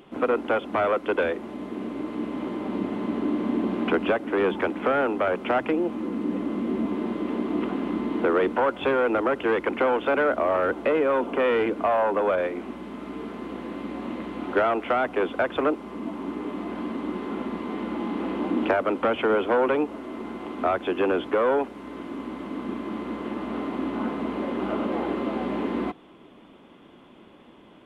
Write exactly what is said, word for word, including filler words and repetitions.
Confident test pilot today. Trajectory is confirmed by tracking. The reports here in the Mercury Control Center are A-OK all the way. Ground track is excellent. Cabin pressure is holding. Oxygen is go.